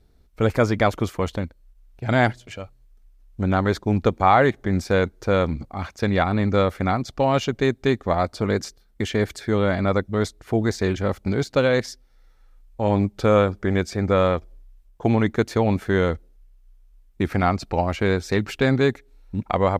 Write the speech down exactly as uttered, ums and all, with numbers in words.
Vielleicht kannst du dich ganz kurz vorstellen. Gerne. Mein Name ist Gunter Pahl. Ich bin seit ähm, achtzehn Jahren in der Finanzbranche tätig, war zuletzt Geschäftsführer einer der größten Fondsgesellschaften Österreichs und äh, bin jetzt in der Kommunikation für die Finanzbranche selbstständig, mhm. aber habe